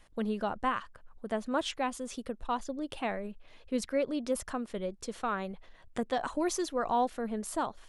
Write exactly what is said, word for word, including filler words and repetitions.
When he got back, with as much grass as he could possibly carry, he was greatly discomfited to find that the horses were all for himself,